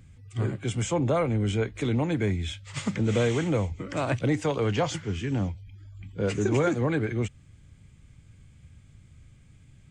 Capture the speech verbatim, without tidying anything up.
Because yeah. my son Darren, he was uh, killing honeybees in the bay window. Right. And he thought they were jaspers, you know. Uh, they weren't, they were honeybees. He goes,